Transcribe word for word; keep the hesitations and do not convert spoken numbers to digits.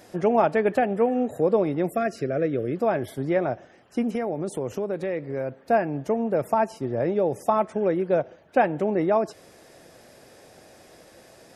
战中啊，这个战中活动已经发起来了有一段时间了。今天我们所说的这个战中的发起人又发出了一个战中的邀请。